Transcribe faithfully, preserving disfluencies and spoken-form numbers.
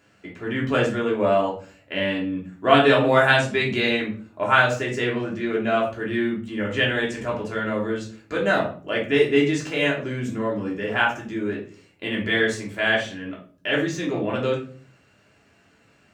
Like, Purdue plays really well, and Rondale Moore has a big game. Ohio State's able to do enough. Purdue, you know, generates a couple turnovers. But no, like they, they just can't lose normally. They have to do it in embarrassing fashion. And every single one of those